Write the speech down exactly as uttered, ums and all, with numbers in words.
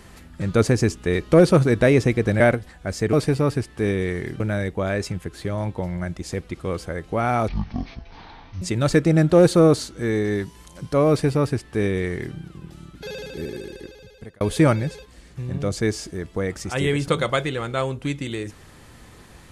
Entonces, este, todos esos detalles hay que tener, hacer todos esos, este, una adecuada desinfección con antisépticos adecuados. Si no se tienen todos esos, eh, todos esos, este, eh, precauciones, uh-huh. entonces eh, puede existir. Ahí he visto eso. Que a Pati le mandaba un tweet y le